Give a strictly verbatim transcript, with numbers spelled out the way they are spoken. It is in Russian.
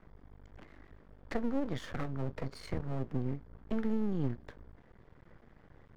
Ты будешь работать сегодня или нет?